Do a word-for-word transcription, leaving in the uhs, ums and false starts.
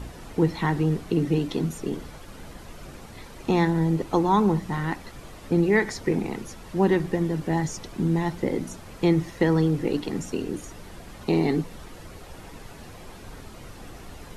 with having a vacancy? And along with that, in your experience, what have been the best methods in filling vacancies? And